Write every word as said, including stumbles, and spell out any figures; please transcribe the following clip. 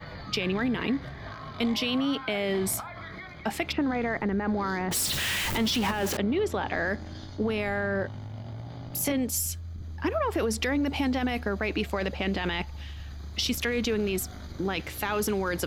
January ninth. And Jamie is a fiction writer and a memoirist, and she has a newsletter where, since, I don't know if it was during the pandemic or right before the pandemic, she started doing these like thousand words